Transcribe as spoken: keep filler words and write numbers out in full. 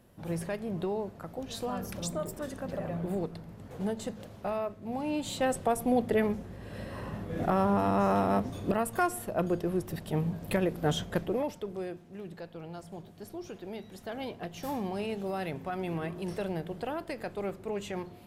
происходить до какого числа? шестнадцатого декабря. Вот. Значит, мы сейчас посмотрим рассказ об этой выставке коллег наших, которые, ну, чтобы люди, которые нас смотрят и слушают, имеют представление, о чем мы говорим, помимо интернет-утраты, которая, впрочем,